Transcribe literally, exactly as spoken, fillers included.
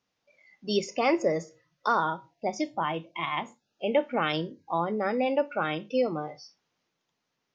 These cancers are classified as endocrine or non-endocrine tumors.